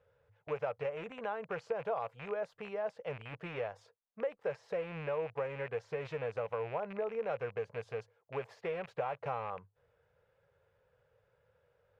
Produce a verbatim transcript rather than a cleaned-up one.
with up to eighty-nine percent off U S P S and U P S. Make the same no-brainer decision as over one million other businesses with Stamps dot com.